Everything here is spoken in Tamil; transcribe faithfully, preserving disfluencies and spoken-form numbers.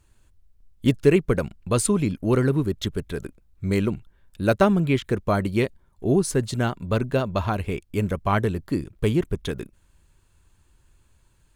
இத்திரைப்படம் வசூலில் ஓரளவு வெற்றி பெற்றது, மேலும் லதா மங்கேஷ்கர் பாடிய ஓ சஜ்னா பர்கா பஹார் ஹே என்ற பாடலுக்கு பெயர் பெற்றது.